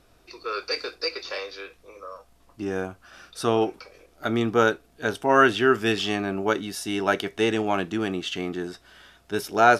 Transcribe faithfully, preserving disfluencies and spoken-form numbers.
Could, they could they could change it, you know. Yeah. So, okay. I mean, but as far as your vision and what you see, like if they didn't want to do any changes, this last